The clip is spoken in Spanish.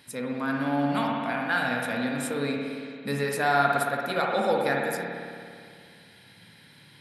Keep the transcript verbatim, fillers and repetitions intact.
ser humano no, para nada, o sea, yo no soy desde esa perspectiva. Ojo, que antes